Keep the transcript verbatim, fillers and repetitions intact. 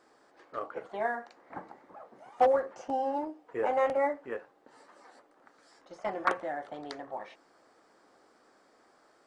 Okay. If they're fourteen yeah. and under, yeah. just send them right there if they need an abortion.